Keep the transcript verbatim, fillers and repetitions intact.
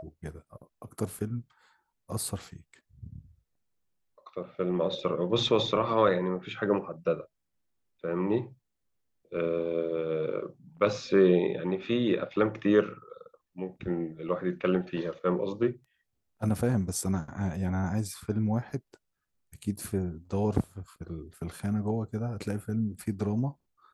وكده. اكتر فيلم اثر فيك. أكتر فيلم أثر، بص هو الصراحة هو يعني مفيش حاجة محددة، فاهمني؟ أه بس يعني في أفلام كتير ممكن الواحد يتكلم فيها، فاهم قصدي؟ انا فاهم، بس انا ع- يعني انا عايز فيلم واحد. اكيد في دور في في ال- في الخانه جوه كده هتلاقي فيلم فيه دراما